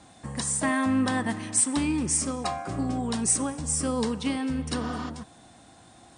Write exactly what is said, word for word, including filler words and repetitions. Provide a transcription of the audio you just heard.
A samba that swings so cool and sways so gentle.